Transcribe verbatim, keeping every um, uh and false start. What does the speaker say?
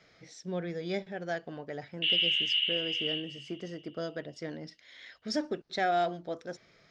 Es mórbido, y es verdad, como que la gente que sí sufre de obesidad necesita ese tipo de operaciones. Justo escuchaba un podcast